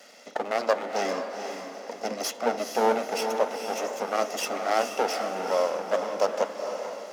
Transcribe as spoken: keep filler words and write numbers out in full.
il comandano dei, degli sploditori che sono stati posizionati su in alto sul, dall'onda